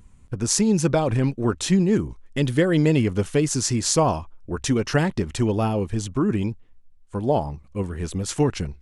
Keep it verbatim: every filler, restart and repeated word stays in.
But the scenes about him were too new, and very many of the faces he saw were too attractive to allow of his brooding for long over his misfortune.